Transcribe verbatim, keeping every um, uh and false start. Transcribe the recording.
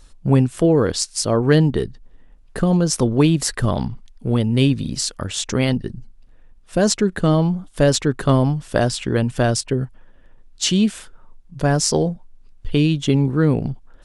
when forests are rended. Come as the waves come when navies are stranded. Faster come, faster come, faster and faster. Chief, vassal, page, and groom,